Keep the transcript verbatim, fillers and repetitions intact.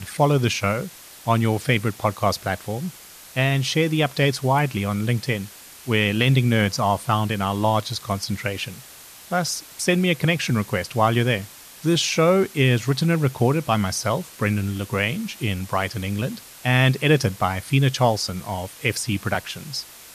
follow the show on your favorite podcast platform, and share the updates widely on LinkedIn, where lending nerds are found in our largest concentration. Plus, send me a connection request while you're there. This show is written and recorded by myself, Brendan LaGrange, in Brighton, England, and edited by Fina Charlson of F C Productions.